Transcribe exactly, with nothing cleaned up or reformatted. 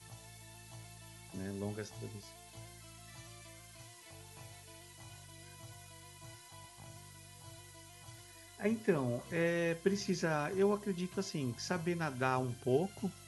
né? Longas travessias. Ah, então, é, precisa, eu acredito assim, saber nadar um pouco,